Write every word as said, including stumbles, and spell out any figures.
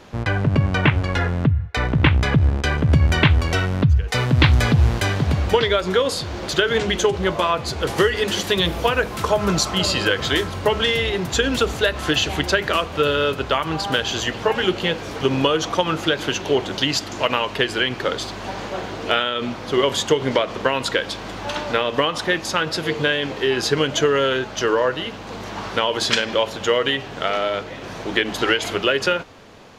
Morning guys and girls, today we're going to be talking about a very interesting and quite a common species actually. It's probably, in terms of flatfish, if we take out the, the diamond smashers, you're probably looking at the most common flatfish caught, at least on our K Z N coast. Um, so we're obviously talking about the brown skate. Now the brown skate's scientific name is Himantara gerardi. Now obviously named after Gerardi, uh, we'll get into the rest of it later.